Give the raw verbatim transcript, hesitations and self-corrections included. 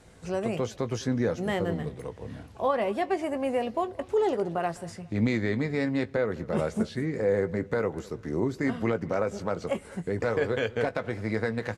Δηλαδή... Το, το, το, το συνδυάσουμε ναι, ναι, ναι. τον τρόπο. Ναι. Ωραία, για πες για τη Μύδια λοιπόν. Ε, πούλα λίγο την παράσταση. Η Μύδια, η Μύδια είναι μια υπέροχη παράσταση ε, με υπέροχους ηθοποιούς. Πούλα την παράσταση, μ' άρεσε αυτό. Καταπληκτική, θα είναι μια